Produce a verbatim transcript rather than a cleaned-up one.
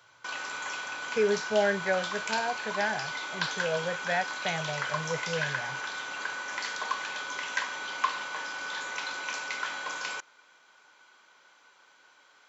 He was born Josipha Kadash into a Litvak family in Lithuania.